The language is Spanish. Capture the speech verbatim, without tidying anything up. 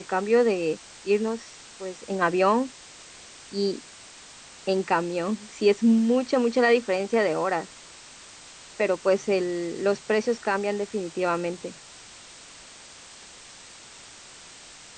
En cambio de irnos, pues, en avión y en camión, sí es mucha, mucha la diferencia de horas, pero pues el, los precios cambian definitivamente.